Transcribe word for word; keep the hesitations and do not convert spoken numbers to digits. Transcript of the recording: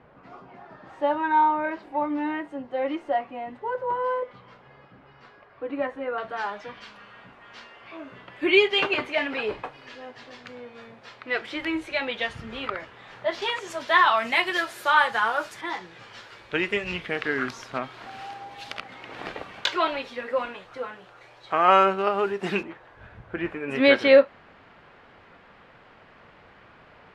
Seven hours, four minutes, and thirty seconds. What, what? What do you guys say about that? Who do you think it's gonna be? Justin Bieber. Yep, she thinks it's gonna be Justin Bieber. The chances of that are negative five out of ten. What do you think the new character is, huh? Go on me, Kito. Go on me. Do on me. Uh, who do you think? Who do you think the new character is? It's Mewtwo.